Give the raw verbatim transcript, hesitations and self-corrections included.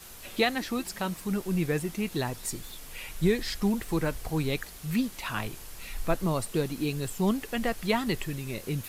Jana Schulz kam von der Universität Leipzig. Hier stund vor das Projekt Vitae, was man aus der die eigene Sund und der Bjarnetünninge in